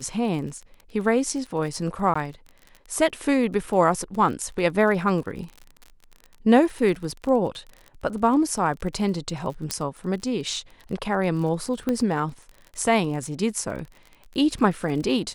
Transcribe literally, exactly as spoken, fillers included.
his hands, he raised his voice and cried, "Set food before us at once, we are very hungry." No food was brought, but the Barmecide pretended to help himself from a dish and carry a morsel to his mouth, saying as he did so, "Eat, my friend, eat,